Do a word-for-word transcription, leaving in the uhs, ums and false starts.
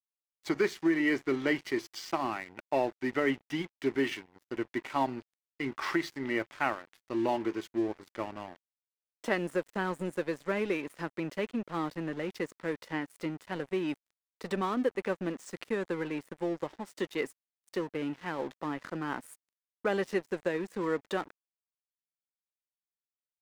So this really is the latest sign of the very deep divisions that have become increasingly apparent the longer this war has gone on. Tens of thousands of Israelis have been taking part in the latest protest in Tel Aviv to demand that the government secure the release of all the hostages still being held by Hamas. Relatives of those who were abducted